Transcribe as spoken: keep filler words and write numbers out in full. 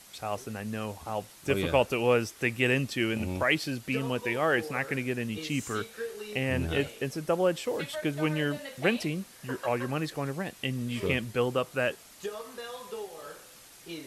house, and I know how difficult oh, yeah. it was to get into, and mm-hmm. the prices being what they are, it's not going to get any cheaper. And no. it, it's a double-edged sword, because when you're renting, you're, all your money's going to rent, and you sure. can't build up that